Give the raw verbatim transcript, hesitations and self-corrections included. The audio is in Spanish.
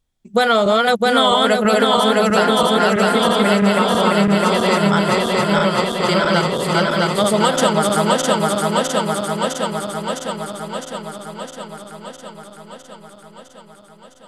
Bueno, no, no, bueno, no creo que no sobre no son ocho, no son ocho, no son ocho, no son ocho, no son ocho, no son ocho, no son ocho, no son ocho, no son ocho, no son ocho, no son ocho, no son ocho.